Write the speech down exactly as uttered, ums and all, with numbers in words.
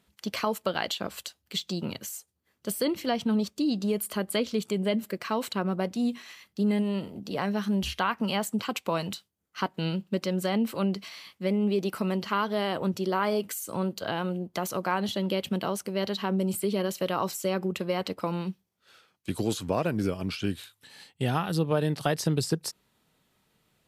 die Kaufbereitschaft gestiegen ist. Das sind vielleicht noch nicht die, die jetzt tatsächlich den Senf gekauft haben, aber die, die, einen, die einfach einen starken ersten Touchpoint hatten mit dem Senf. Und wenn wir die Kommentare und die Likes und ähm, das organische Engagement ausgewertet haben, bin ich sicher, dass wir da auf sehr gute Werte kommen. Wie groß war denn dieser Anstieg? Ja, also bei den dreizehn bis siebzehn